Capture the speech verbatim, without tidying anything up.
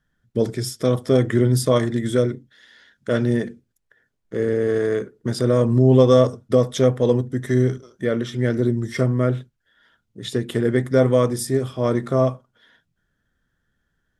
Balıkesir tarafta Güren'in sahili güzel. Yani e, mesela Muğla'da Datça, Palamutbükü yerleşim yerleri mükemmel. İşte Kelebekler Vadisi harika.